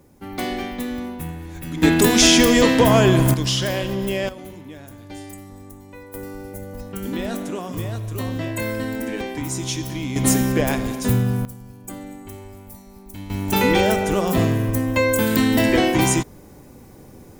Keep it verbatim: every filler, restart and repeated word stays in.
Гнетущую боль в душе не унять. Метро, метро, две тысячи тридцать пять. Метро, две тысячи...